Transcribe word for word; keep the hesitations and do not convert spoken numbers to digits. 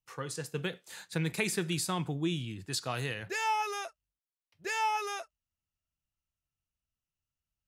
processed a bit. So in the case of the sample we use, this guy here,